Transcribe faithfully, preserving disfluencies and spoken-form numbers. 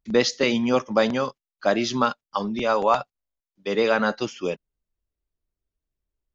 beste inork baino karisma handiagoa bereganatu zuen.